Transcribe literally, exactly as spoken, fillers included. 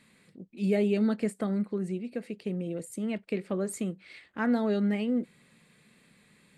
E aí é uma questão, inclusive, que eu fiquei meio assim, é porque ele falou assim: "Ah, não, eu nem"